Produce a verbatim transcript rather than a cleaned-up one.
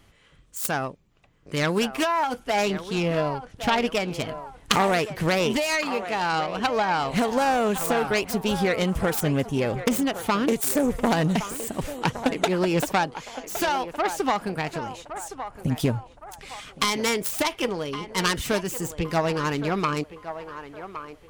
So, there we go. Thank you. Go. Try it again, Jen. All right, great. There you go. Hello. Hello. So great to be here in person with you. Isn't it fun? It's so fun. It's so fun. It really is fun. So, first of all, congratulations. Thank you. And then secondly, and I'm sure this has been going on in your mind,